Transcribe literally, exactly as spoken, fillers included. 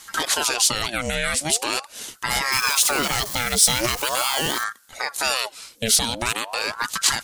hopefully for your New Year's wish date, but I'm still out there to say Happy New Year. Hopefully you celebrated it with the trip.